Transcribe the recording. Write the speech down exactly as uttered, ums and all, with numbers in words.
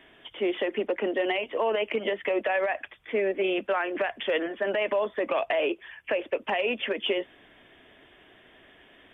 to so people can donate, or they can just go direct to the Blind Veterans, and they've also got a Facebook page, which is